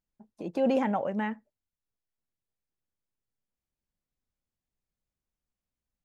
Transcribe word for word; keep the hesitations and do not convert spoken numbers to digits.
Chị chưa đi Hà Nội mà.